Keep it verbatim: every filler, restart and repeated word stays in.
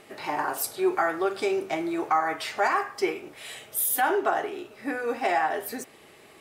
the past. You are looking and you are attracting somebody who has, who's